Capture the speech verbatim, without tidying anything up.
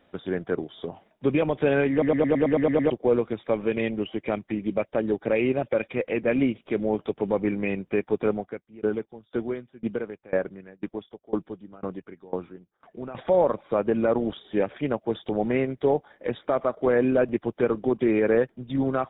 presidente russo. Dobbiamo tenere gli occhi su quello che sta avvenendo sui campi di battaglia ucraina, perché è da lì che molto probabilmente potremo capire le conseguenze di breve termine di questo colpo di mano di Prigozhin. Una forza della Russia fino a questo momento è stata quella di poter godere di una